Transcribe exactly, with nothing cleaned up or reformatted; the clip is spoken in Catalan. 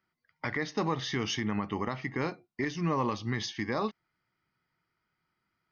Aquesta versió cinematogràfica és una de les més fidels